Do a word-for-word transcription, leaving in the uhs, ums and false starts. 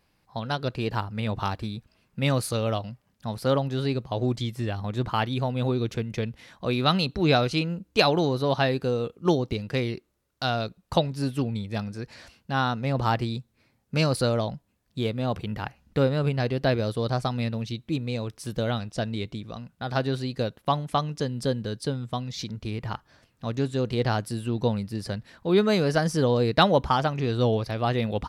哦，那个铁塔没有爬梯，没有蛇笼。哦，蛇笼就是一个保护机制啊，哦，就是爬梯后面会有一个圈圈，哦，以防你不小心掉落的时候，还有一个落点可以呃控制住你这样子。那没有爬梯，没有蛇笼，也没有平台。对，没有平台就代表说它上面的东西并没有值得让你站立的地方，那它就是一个方方正正的正方形铁塔。哦，就只有铁塔支柱供你支撑。我原本以为三四楼而已，当我爬上去的时候，我才发现我爬